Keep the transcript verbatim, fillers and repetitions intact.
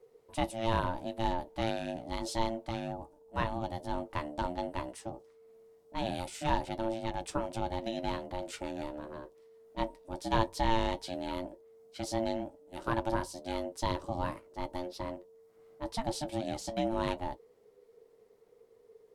最主要一个对于人生、对于万物的这种感动跟感触，那也需要有些东西叫做创作的力量跟泉源嘛哈。那我知道这几年其实您也花了不少时间在户外，在登山，那这个是不是也是另外一个